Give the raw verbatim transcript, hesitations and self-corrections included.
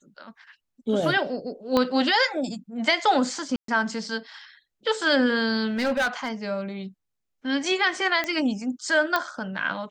子的。所以我，我我我觉得你你在这种事情上，其实就是没有必要太焦虑。实际上，现在这个已经真的很难了。